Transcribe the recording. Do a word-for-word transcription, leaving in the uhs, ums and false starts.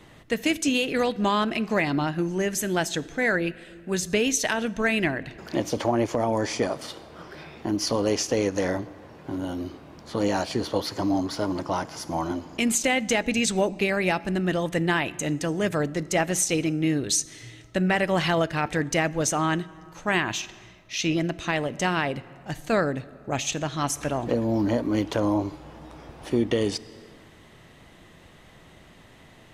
The fifty-eight-year-old mom and grandma who lives in Lester Prairie was based out of Brainerd. It's a twenty-four hour shift, and so they stayed there, and then, so yeah, she was supposed to come home seven o'clock this morning. Instead, deputies woke Gary up in the middle of the night and delivered the devastating news. The medical helicopter Deb was on crashed. She and the pilot died. A third rushed to the hospital. It won't hit me till a few days